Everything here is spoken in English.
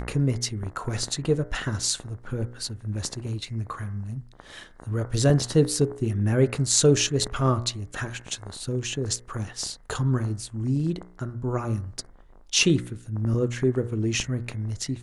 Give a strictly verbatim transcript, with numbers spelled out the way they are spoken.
committee request to give a pass for the purpose of investigating the Kremlin. The representatives of the American Socialist Party attached to the Socialist Press, Comrades Reed and Bryant, chief of the Military Revolutionary Committee